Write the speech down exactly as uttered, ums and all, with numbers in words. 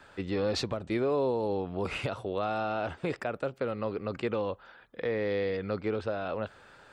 Yo ese partido voy a jugar mis cartas, pero no, no quiero, eh, no quiero esa, una